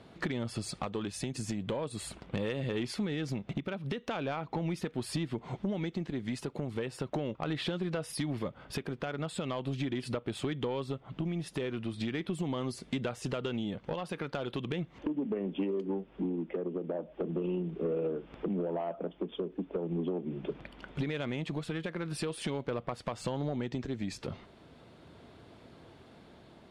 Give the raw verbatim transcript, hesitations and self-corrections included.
crianças, adolescentes e idosos? É, é isso mesmo. E para detalhar como isso é possível, o Momento Entrevista conversa com Alexandre da Silva, secretário nacional dos Direitos da Pessoa Idosa do Ministério dos Direitos Humanos e da Cidadania. Olá, secretário, tudo bem? Tudo bem, Diego, e quero dar também é, um olá para as pessoas que estão nos ouvindo. Primeiramente, gostaria de agradecer ao senhor pela participação no Momento Entrevista.